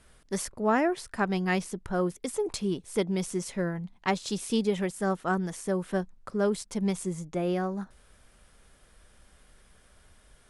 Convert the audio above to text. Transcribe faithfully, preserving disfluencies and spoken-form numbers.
"The squire's coming, I suppose, isn't he?" said Missus Hearn, as she seated herself on the sofa close to Missus Dale.